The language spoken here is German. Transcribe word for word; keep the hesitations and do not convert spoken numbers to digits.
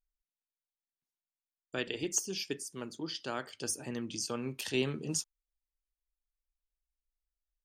Bei der Hitze schwitzt man so stark, dass einem die Sonnencreme ins